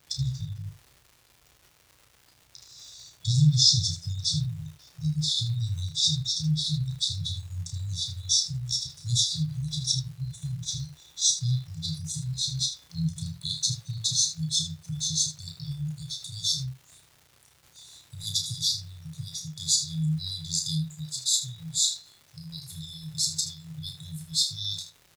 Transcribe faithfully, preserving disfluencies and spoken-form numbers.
这个当然世界各地那个时代有上千岁的成长和台湾是个 schools the Western religions and culture spread into the forces and become active participants in the process of their own education. An education in the cultural destiny of mind is democratic schools, where not the years until you let go of this world.